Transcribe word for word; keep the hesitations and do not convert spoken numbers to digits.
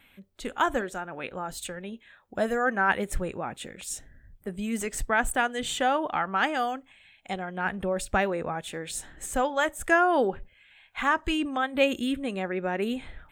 to others on a weight loss journey, whether or not it's Weight Watchers. The views expressed on this show are my own and are not endorsed by Weight Watchers. So let's go. Happy Monday evening, everybody.